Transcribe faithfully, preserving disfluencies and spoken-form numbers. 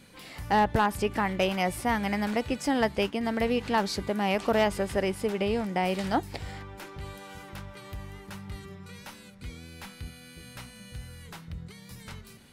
Plastic containers, അങ്ങനെ നമ്മുടെ കിച്ചണിലത്തേക്ക് നമ്മുടെ വീട്ടിലാവശ്യമായ കുറേ അക്സസറീസ് ഇവിടെയും ഉണ്ടായിരുന്നു.